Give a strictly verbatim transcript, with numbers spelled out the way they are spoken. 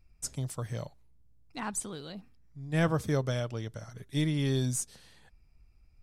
asking for help. Absolutely. Never feel badly about it. It is